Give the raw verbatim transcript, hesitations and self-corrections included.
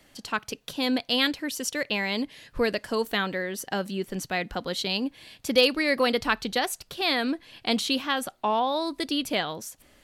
to talk to Kim and her sister Erin, who are the co-founders of Youth Inspired Publishing. Today we are going to talk to just Kim, and she has all the details.